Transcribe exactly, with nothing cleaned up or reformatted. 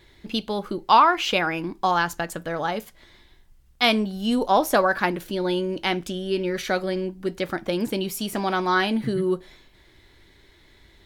people who are sharing all aspects of their life, and you also are kind of feeling empty and you're struggling with different things, and you see someone online who